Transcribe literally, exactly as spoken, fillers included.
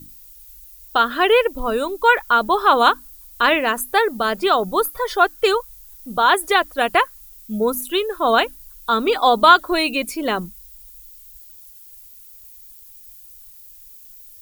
পাহাড়ের ভয়ঙ্কর আবহাওয়া আর রাস্তার বাজে অবস্থা সত্ত্বেও বাস যাত্রাটা মসৃণ হওয়ায় আমি অবাক হয়ে গেছিলাম!